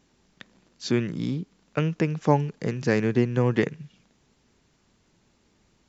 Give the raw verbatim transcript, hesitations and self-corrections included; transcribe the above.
Sun Yee Ng Teng Fong and Zainudin Nordin